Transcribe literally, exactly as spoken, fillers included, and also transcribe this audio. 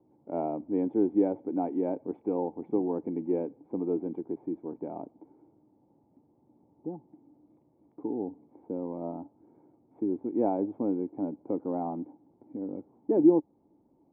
Uh, the answer is yes, but not yet. We're still we're still working to get some of those intricacies worked out. Yeah, cool. So uh, see this. Yeah, I just wanted to kind of poke around here. Yeah, if you want.